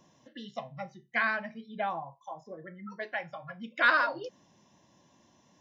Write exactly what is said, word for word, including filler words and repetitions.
ปีสองพันสิบเก้านะคะอีดอกขอสวยวันนี้มึงไปแต่งสองพันยี่สิบเก้า